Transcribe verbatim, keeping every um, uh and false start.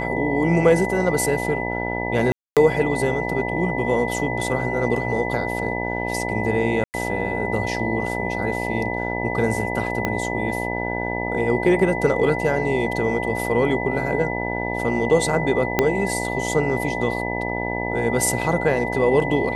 والمميزات ان انا بسافر، يعني الجو حلو زي ما انت بتقول، ببقى مبسوط بصراحة ان انا بروح مواقع في في اسكندرية، في دهشور، في مش عارف فين، ممكن انزل تحت بني سويف. إيه، وكده كده التنقلات يعني بتبقى متوفرة لي وكل حاجة. فالموضوع ساعات بيبقى كويس، خصوصا ان مفيش ضغط. إيه، بس الحركة يعني بتبقى برضه